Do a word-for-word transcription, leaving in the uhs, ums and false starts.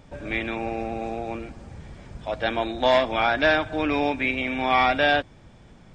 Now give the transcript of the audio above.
يؤمنون ختم الله على قلوبهم وعلى